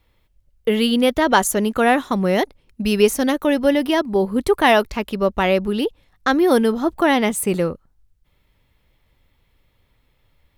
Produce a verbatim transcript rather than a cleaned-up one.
ঋণ এটা বাছনি কৰাৰ সময়ত বিবেচনা কৰিবলগীয়া বহুতো কাৰক থাকিব পাৰে বুলি আমি অনুভৱ কৰা নাছিলোঁ।